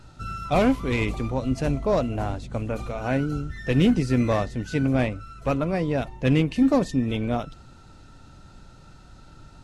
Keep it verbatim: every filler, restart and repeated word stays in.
Arfe jumpo insan ko na sikamdat ka ay tani December sumsin ngay balangay ya taning kingkaw sininga